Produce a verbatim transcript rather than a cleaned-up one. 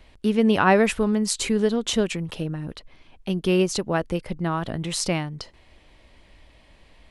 Even the Irish woman's two little children came out and gazed at what they could not understand.